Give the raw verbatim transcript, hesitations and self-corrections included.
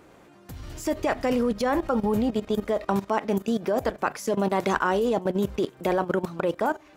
Setiap kali hujan, penghuni di tingkat empat dan tiga terpaksa menadah air yang menitik dalam rumah mereka